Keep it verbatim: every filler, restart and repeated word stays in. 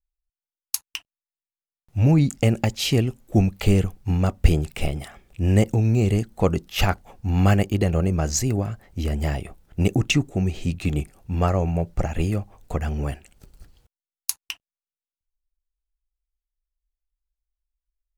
Moi en achiel kuom ker ma piny Kenya. Ne ong'ere kod chak mane idendo ni maziwa ya Nyayo. Ne otiyo kuom higni maromo prariyo kod ang'wen.